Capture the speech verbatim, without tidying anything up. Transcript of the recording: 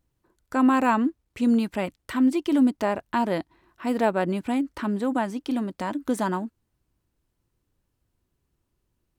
कमाराम भीमनिफ्राय थामजि किल'मिटार आरो हायद्राबादनिफ्राय थामजौ बाजि किल'मिटार गोजानाव।